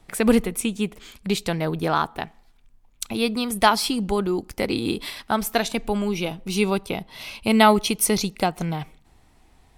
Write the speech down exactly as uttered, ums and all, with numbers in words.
Jak se budete cítit, když to neuděláte? Jedním z dalších bodů, který vám strašně pomůže v životě, je naučit se říkat ne.